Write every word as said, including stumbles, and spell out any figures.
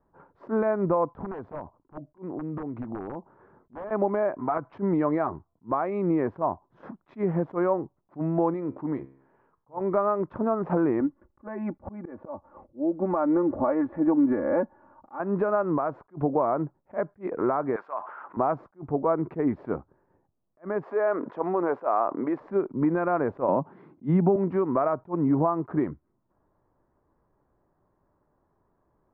슬렌더 톤에서 복근 운동기구, 내 몸에 맞춤 영양 마이니에서 숙취 해소용 굿모닝 구미, 건강한 천연 살림 플레이포일에서 오구 맞는 과일 세정제, 안전한 마스크 보관 해피락에서 마스크 보관 케이스, 엠에스엠 전문회사 미스 미네랄에서 이봉주 마라톤 유황 크림,